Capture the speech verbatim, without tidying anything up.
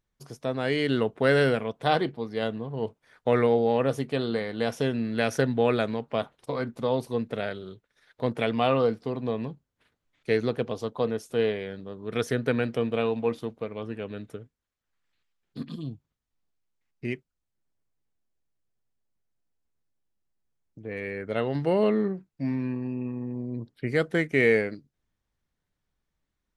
que están ahí lo puede derrotar y pues ya, ¿no? O, o lo ahora sí que le, le hacen, le hacen bola, ¿no? Para todos contra el, contra el malo del turno, ¿no? Que es lo que pasó con este no, recientemente en Dragon Ball Super, básicamente. Y de Dragon Ball, mm, fíjate que